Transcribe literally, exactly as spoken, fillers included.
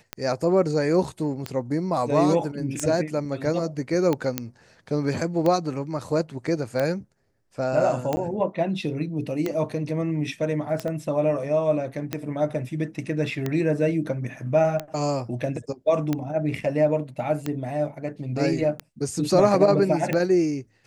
يعتبر زي اخته ومتربيين مع زي بعض اخته من مش عارف ساعة ايه لما كانوا بالظبط. قد كده، وكان كانوا بيحبوا بعض، اللي هم اخوات وكده، فاهم؟ ف لا لا، فهو هو كان شرير بطريقه، وكان كمان مش فارق معاه سانسا ولا رأيها ولا كان تفرق معاه. كان في بنت كده شريره زيه وكان بيحبها، اه وكان دايما بالظبط. برضه معاه بيخليها برضه تعذب معاه وحاجات من ايوه، دي. بس بصراحة وكان بقى بس عارف. بالنسبة لي